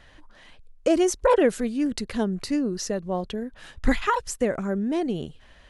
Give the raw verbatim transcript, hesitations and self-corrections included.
"It is better for you to come too," said Walter. "Perhaps there are many."